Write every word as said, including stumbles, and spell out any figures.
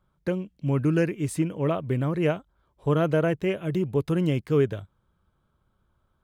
ᱢᱤᱫᱴᱟᱝ ᱢᱚᱰᱩᱞᱟᱨ ᱤᱥᱤᱱ ᱚᱲᱟᱜ ᱵᱮᱱᱟᱣ ᱨᱮᱭᱟᱜ ᱦᱚᱨᱟ ᱫᱟᱨᱟᱭᱛᱮ ᱟᱹᱰᱤ ᱵᱚᱛᱚᱨᱤᱧ ᱟᱹᱭᱠᱟᱹᱣ ᱮᱫᱟ ᱾